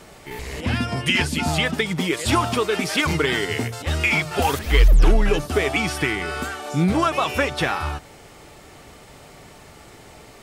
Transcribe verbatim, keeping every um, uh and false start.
diecisiete y dieciocho de diciembre. Y porque tú lo pediste, nueva fecha.